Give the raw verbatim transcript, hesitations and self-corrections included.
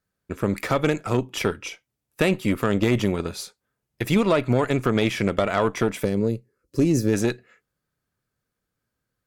from Covenant Hope Church. Thank you for engaging with us. If you would like more information about our church family, please visit